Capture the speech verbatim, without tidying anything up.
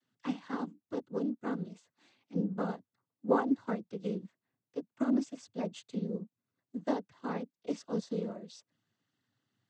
I have but one promise, and but one heart to give. The promise is pledged to you. That heart is also yours.